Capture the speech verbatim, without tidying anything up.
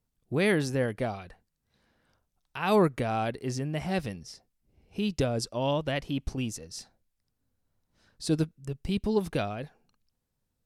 Where is their God? Our God is in the heavens. He does all that he pleases. So the, the people of God